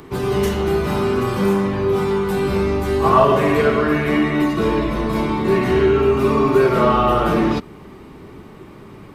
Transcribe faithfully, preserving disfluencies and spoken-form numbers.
I'll be everything to you that I